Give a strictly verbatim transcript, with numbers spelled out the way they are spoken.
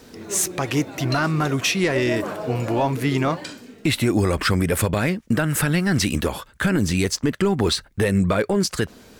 Spaghetti Mamma Lucia e un buon vino? Ist Ihr Urlaub schon wieder vorbei? Dann verlängern Sie ihn doch. Können Sie jetzt mit Globus. Denn bei uns tritt